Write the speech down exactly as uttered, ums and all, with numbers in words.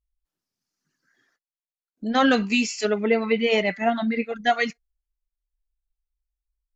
Non l'ho visto, lo volevo vedere, però non mi ricordavo il